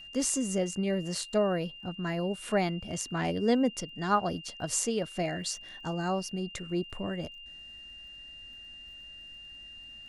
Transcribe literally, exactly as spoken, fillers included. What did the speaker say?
This is as near the story of my old friend as my limited knowledge of sea affairs allows me to report it.